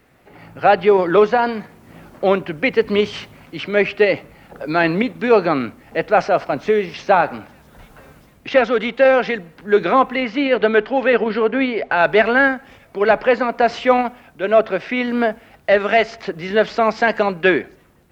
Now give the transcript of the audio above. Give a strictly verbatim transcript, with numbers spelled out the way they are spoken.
Radio Lausanne und bittet mich, ich möchte meinen Mitbürgern etwas auf Französisch sagen. Chers auditeurs, j'ai le grand plaisir de me trouver aujourd'hui à Berlin pour la présentation de notre film Everest dix-neuf cent cinquante-deux.